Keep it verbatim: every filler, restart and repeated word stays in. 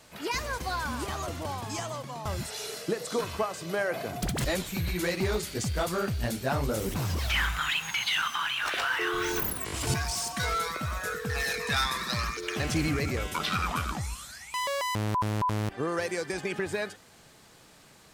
Yellow ball. Yellow ball. Yellow balls. Let's go across America. M T V Radio's Discover and Download. Downloading digital audio files. Discover and download. M T V Radio. Radio Disney presents